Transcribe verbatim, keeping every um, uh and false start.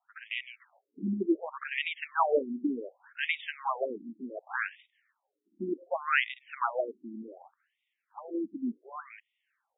I need more. I need to know more. I need to know more. Be quiet in my life more. I need to be quiet.